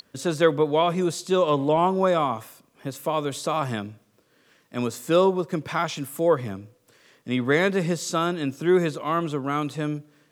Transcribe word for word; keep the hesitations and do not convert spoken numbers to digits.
It says there, but while he was still a long way off, his father saw him and was filled with compassion for him. And he ran to his son and threw his arms around him